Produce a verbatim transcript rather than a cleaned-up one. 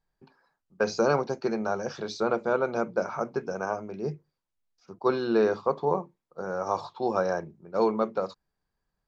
بس أنا متأكد إن على آخر السنة فعلًا هابدأ أحدد أنا هاعمل إيه في كل خطوة آآ هاخطوها يعني، من أول ما أبدأ